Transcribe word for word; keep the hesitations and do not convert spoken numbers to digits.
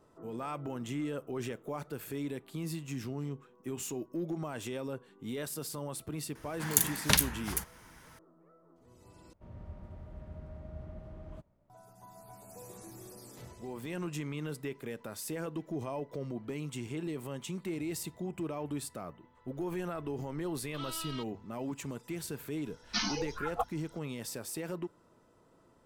Olá, bom dia. Hoje é quarta-feira, quinze de junho. Eu sou Hugo Magela e essas são as principais notícias do dia. Governo de Minas decreta a Serra do Curral como bem de relevante interesse cultural do estado. O governador Romeu Zema assinou, na última terça-feira, o decreto que reconhece a Serra do